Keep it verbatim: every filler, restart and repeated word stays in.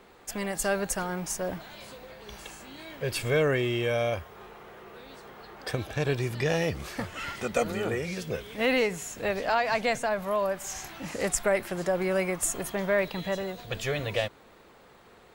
Minutes overtime, so it's very uh, competitive game, the W League, isn't it? It is. It, I, I guess overall, it's it's great for the W League. It's it's been very competitive. But during the game.